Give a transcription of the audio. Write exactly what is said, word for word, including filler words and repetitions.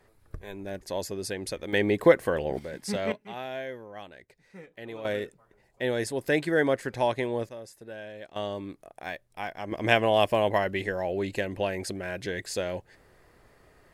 And that's also the same set that made me quit for a little bit. So ironic. Anyway, anyways, well, thank you very much for talking with us today. Um, I, I, I'm, I'm having a lot of fun. I'll probably be here all weekend playing some Magic. So